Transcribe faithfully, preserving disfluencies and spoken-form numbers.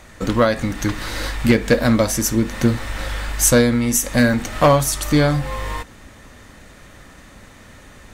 writing to get the embassies with the Siamese and Austria.